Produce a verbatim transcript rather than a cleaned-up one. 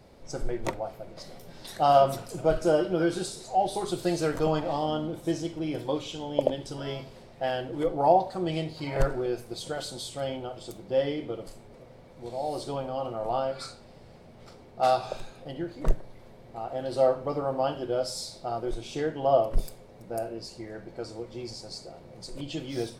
except maybe my wife, I guess. Um, but uh, you know, there's just all sorts of things that are going on physically, emotionally, mentally, and we're all coming in here with the stress and strain, not just of the day, but of what all is going on in our lives. Uh, and you're here. Uh, and as our brother reminded us, uh, there's a shared love that is here because of what Jesus has done. And so each of you has